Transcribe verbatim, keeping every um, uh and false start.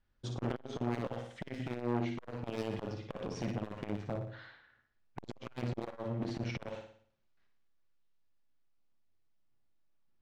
Das Kongressen hat auch viel, viel Spaß geredet, was ich glaube, das sieht man auf jeden Fall. Das ist wahrscheinlich sogar ein bisschen Stoff.